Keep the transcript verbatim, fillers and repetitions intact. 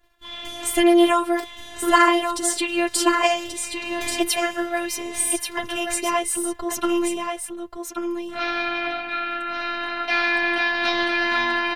Sending it over live to Studio two A. It's River Roses. It's Rum Cakes, guys. Locals only. Guys, locals only.